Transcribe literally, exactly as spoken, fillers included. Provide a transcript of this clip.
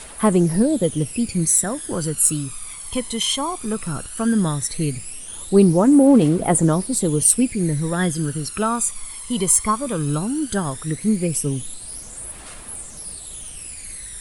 having heard that Lafitte himself was at sea, kept a sharp lookout from the masthead, when one morning, as an officer was sweeping the horizon with his glass, he discovered a long, dark-looking vessel.